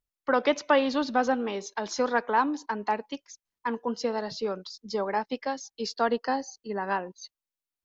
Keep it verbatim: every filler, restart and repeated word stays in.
Però aquests països basen més els seus reclams antàrtics en consideracions geogràfiques, històriques i legals.